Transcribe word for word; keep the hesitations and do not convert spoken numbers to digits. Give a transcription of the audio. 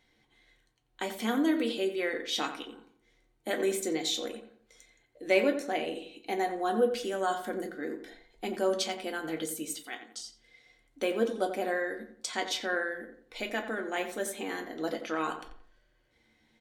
I found their behavior shocking, at least initially. They would play, and then one would peel off from the group and go check in on their deceased friend. They would look at her, touch her, pick up her lifeless hand and let it drop.